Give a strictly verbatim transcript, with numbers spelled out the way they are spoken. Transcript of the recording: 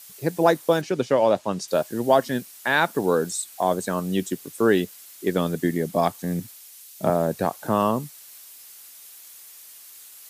hit the like button, share the show, all that fun stuff. If you're watching it afterwards, obviously on YouTube for free, either on the beauty of boxing dot com